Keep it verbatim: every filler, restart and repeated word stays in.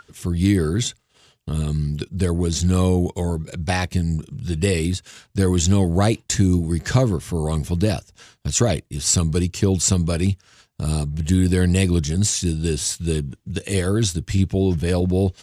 for years. Um, there was no, or back in the days, there was no right to recover for wrongful death. That's right. If somebody killed somebody uh, due to their negligence, this the the heirs, the people available